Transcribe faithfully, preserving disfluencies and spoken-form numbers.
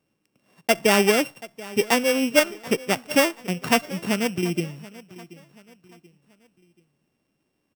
At their worst, the aneurysm could rupture and cause internal bleeding.